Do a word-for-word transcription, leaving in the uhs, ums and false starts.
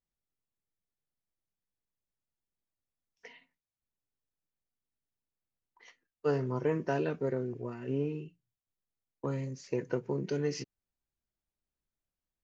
Podemos rentarla, pero igual, pues en cierto punto